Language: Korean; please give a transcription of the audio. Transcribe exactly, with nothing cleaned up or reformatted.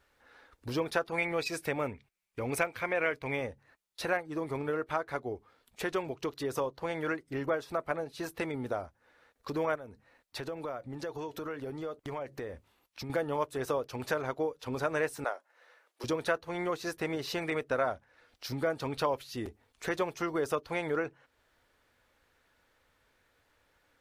무정차 통행료 시스템은 영상 카메라를 통해 차량 이동 경로를 파악하고 최종 목적지에서 통행료를 일괄 수납하는 시스템입니다. 그동안은 제정과 민자고속도로를 연이어 이용할 때 중간 영업소에서 정차를 하고 정산을 했으나 무정차 통행료 시스템이 시행됨에 따라 중간 정차 없이 최종 출구에서 통행료를